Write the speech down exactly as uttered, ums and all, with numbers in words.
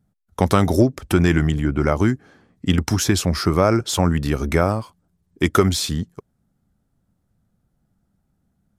Quand un groupe tenait le milieu de la rue, il poussait son cheval sans lui dire gare, et comme si,